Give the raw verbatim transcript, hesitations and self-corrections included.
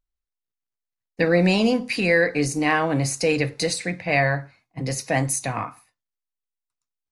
The remaining pier is now in a state of disrepair and is fenced off.